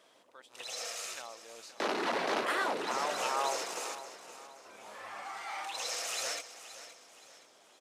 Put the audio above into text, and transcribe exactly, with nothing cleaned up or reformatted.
Person hits me. You know how it goes. Ow! Ow! Ow!